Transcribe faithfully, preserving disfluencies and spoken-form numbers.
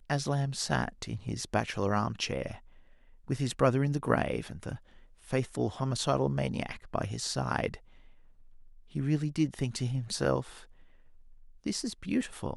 Aslam sat in his bachelor armchair, with his brother in the grave and the faithful homicidal maniac by his side. He really did think to himself, "This is beautiful.